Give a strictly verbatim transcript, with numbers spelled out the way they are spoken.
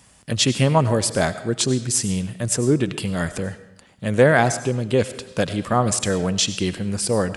And she came on horseback, richly beseen, and saluted King Arthur, and there asked him a gift that he promised her when she gave him the sword.